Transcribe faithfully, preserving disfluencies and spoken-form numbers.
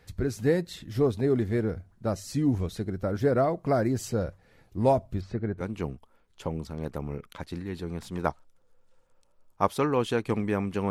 Presidente, Josnei Oliveira da Silva, secretário-geral, Clarissa Lopes, secretário 중 정상회담을 가질 예정이었습니다. 앞서 러시아 경비함정은